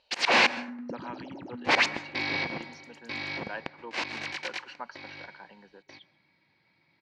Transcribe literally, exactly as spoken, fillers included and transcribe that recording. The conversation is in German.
Saccharin wird in Medizin, Lebensmitteln, Leitprodukten als Geschmacksverstärker eingesetzt.